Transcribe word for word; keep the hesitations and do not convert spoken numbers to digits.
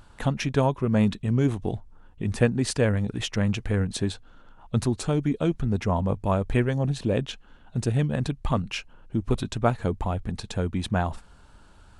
Country Dog remained immovable, intently staring at these strange appearances, until Toby opened the drama by appearing on his ledge, and to him entered Punch, who put a tobacco pipe into Toby's mouth.